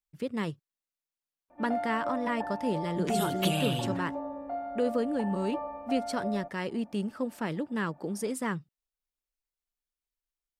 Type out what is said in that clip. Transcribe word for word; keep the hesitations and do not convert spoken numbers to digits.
viết này. Bắn cá online có thể là lựa chọn lý tưởng cho bạn. Đối với người mới, việc chọn nhà cái uy tín không phải lúc nào cũng dễ dàng.